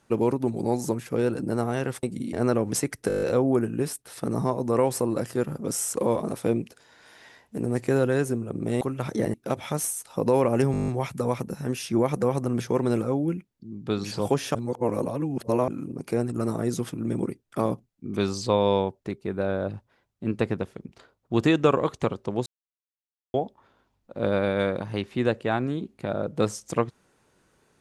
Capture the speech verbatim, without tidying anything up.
برضه منظم شوية، لأن أنا عارف يجي أنا لو مسكت أول الليست فأنا هقدر أوصل لآخرها. بس اه أنا فهمت إن أنا كده لازم لما كل ح... يعني أبحث هدور عليهم واحدة واحدة، همشي واحدة واحدة المشوار من الأول. مش بالظبط. هخش على مرة على العلو وطلع المكان اللي أنا عايزه في الميموري. اه. بالظبط كده. انت كده فهمت، وتقدر اكتر تبص. آه هيفيدك يعني كداتا